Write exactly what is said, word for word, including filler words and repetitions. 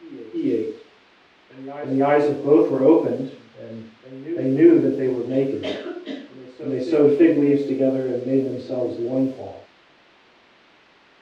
he ate. And the eyes of both were opened, and they knew that they were naked. And they sewed fig leaves together and made themselves loincloths.